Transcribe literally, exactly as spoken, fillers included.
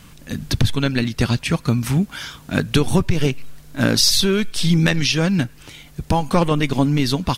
parce qu'on aime la littérature comme vous, de repérer euh, ceux qui, même jeunes, pas encore dans des grandes maisons par